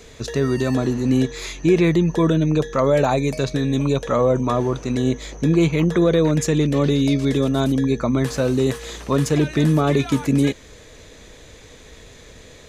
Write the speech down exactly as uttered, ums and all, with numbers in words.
ಅಷ್ಟೇ ವಿಡಿಯೋ ಮಾಡಿದ್ದೀನಿ. ಈ ರೆಡೀಮ್ ಕೋಡು ನಿಮಗೆ ಪ್ರೊವೈಡ್ ಆಗಿದ ತಕ್ಷಣ ನಿಮಗೆ ಪ್ರೊವೈಡ್ ಮಾಡಿಬಿಡ್ತೀನಿ. ನಿಮಗೆ ಎಂಟೂವರೆ ಒಂದ್ಸಲಿ ನೋಡಿ ಈ ವಿಡಿಯೋನ ನಿಮಗೆ ಕಮೆಂಟ್ಸಲ್ಲಿ ಒಂದ್ಸಲಿ ಪಿನ್ ಮಾಡಿ ಕಿತ್ತೀನಿ.